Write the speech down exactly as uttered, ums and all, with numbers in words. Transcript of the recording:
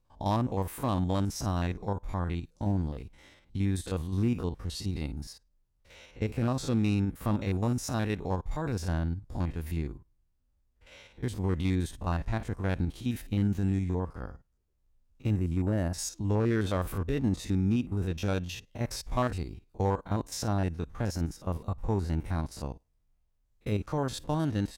on or from one side or party only, used of legal proceedings. It can also mean from a one-sided or partisan point of view. Here's the word used by Patrick Radden Keefe in The New Yorker. In the U S, lawyers are forbidden to meet with a judge ex parte or outside the presence of opposing counsel. A correspondent